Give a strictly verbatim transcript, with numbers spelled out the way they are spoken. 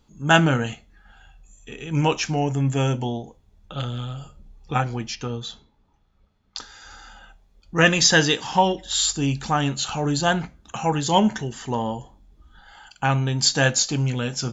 memory much more than verbal uh, language does. Rennie says it halts the client's horizontal horizontal flow and instead stimulates a